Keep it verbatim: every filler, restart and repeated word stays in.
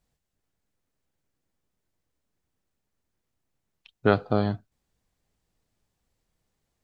Ya está bien.